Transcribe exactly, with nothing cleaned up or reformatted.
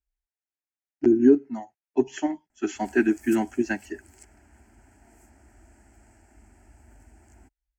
Le lieutenant Hobson se sentait de plus en plus inquiet.